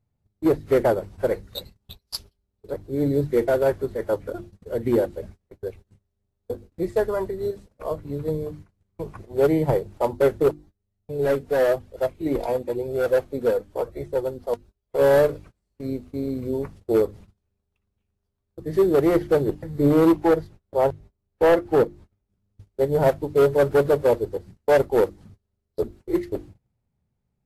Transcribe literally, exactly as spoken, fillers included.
Yes, data guard, correct. Right? We will use data guard to set up the uh, D R file. Exactly. The disadvantages of using very high compared to like uh, roughly, I am telling you a rough figure, forty-seven thousand per C P U core. So this is very expensive. Dual core per core. Then you have to pay for both the processors per core. So each